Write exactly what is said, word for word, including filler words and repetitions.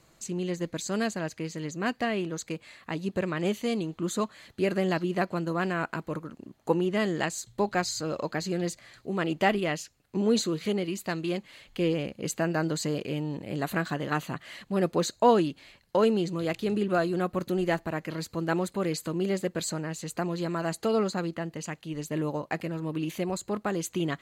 y miles de personas a las que se les mata y los que allí permanecen, incluso pierden la vida cuando van a, a por comida en las pocas ocasiones humanitarias muy sui generis también que están dándose en, en la Franja de Gaza. Bueno, pues hoy, hoy mismo y aquí en Bilbao hay una oportunidad para que respondamos por esto. Miles de personas estamos llamadas, todos los habitantes aquí, desde luego, a que nos movilicemos por Palestina.